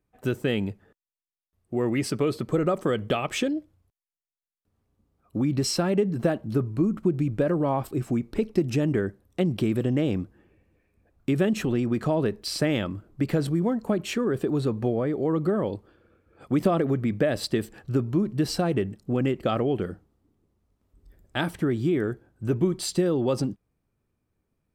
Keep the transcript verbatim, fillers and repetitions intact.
the thing. Were we supposed to put it up for adoption? We decided that the boot would be better off if we picked a gender and gave it a name. Eventually, we called it Sam because we weren't quite sure if it was a boy or a girl. We thought it would be best if the boot decided when it got older. After a year, the boot still wasn't